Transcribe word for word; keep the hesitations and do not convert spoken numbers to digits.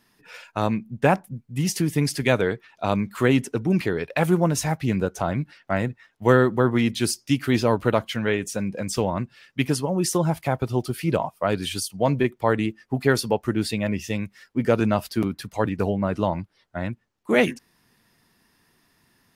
Um, that these two things together um, create a boom period. Everyone is happy in that time, right? Where where we just decrease our production rates and and so on, because well, we still have capital to feed off, right? It's just one big party. Who cares about producing anything? We got enough to to party the whole night long, right? Great.